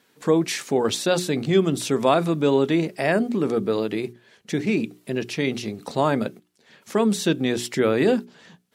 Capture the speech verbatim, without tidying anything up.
approach for assessing human survivability and livability to heat in a changing climate. From Sydney, Australia,